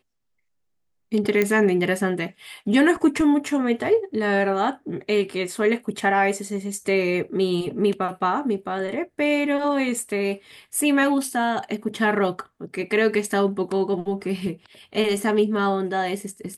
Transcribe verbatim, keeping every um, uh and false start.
Interesante, interesante. Yo no escucho mucho metal, la verdad. El que suele escuchar a veces es este mi, mi papá, mi padre, pero este sí me gusta escuchar rock, porque creo que está un poco como que en esa misma onda de ese